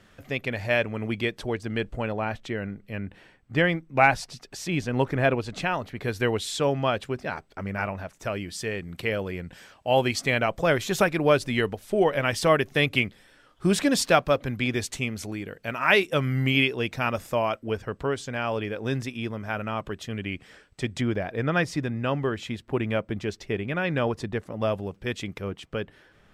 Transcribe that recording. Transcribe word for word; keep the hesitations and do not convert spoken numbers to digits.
thinking ahead when we get towards the midpoint of last year and, and during last season, looking ahead was a challenge because there was so much with, yeah, I mean, I don't have to tell you, Sid and Kaylee and all these standout players, just like it was the year before. And I started thinking, who's going to step up and be this team's leader? And I immediately kind of thought with her personality that Lindsey Elam had an opportunity to do that. And then I see the numbers she's putting up and just hitting. And I know it's a different level of pitching, Coach, but